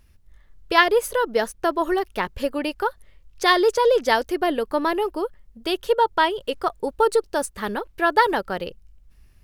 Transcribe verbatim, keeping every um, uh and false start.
ପ୍ୟାରିସ୍‌ର ବ୍ୟସ୍ତବହୁଳ କ୍ୟାଫେଗୁଡ଼ିକ ଚାଲି ଚାଲି ଯାଉଥିବା ଲୋକମାନଙ୍କୁ ଦେଖିବା ପାଇଁ ଏକ ଉପଯୁକ୍ତ ସ୍ଥାନ ପ୍ରଦାନ କରେ।